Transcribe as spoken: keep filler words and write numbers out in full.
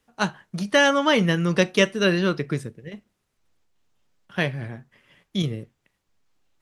あ、ギターの前に何の楽器やってたでしょうってクイズだったね。はいはいはい。いいね。